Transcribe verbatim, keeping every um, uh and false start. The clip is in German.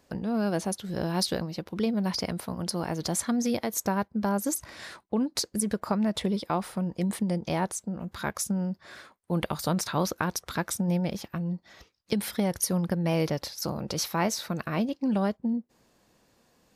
Und äh, was hast du für, hast du irgendwelche Probleme nach der Impfung und so. Also das haben sie als Datenbasis. Und sie bekommen natürlich auch von impfenden Ärzten und Praxen und auch sonst Hausarztpraxen, nehme ich an, Impfreaktionen gemeldet. So, und ich weiß von einigen Leuten,